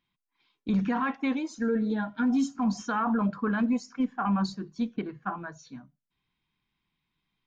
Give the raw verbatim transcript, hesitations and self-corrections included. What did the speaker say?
Il caractérise le lien indispensable entre l'industrie pharmaceutique et les pharmaciens.